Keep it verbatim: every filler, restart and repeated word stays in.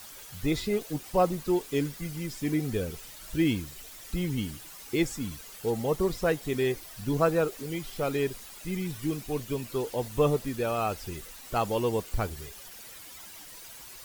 দেশে উৎপাদিত LPG cylinder, fridge, TV, AC ও মোটরসাইকেলে দুহাজার উনিশ সালের তিরিশ জুন পর্যন্ত অব্যাহতি দেওয়া আছে, তা বলবৎ থাকবে।